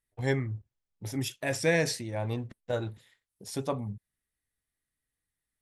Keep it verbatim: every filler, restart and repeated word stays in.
مهم بس مش اساسي. يعني انت ال- السيت اب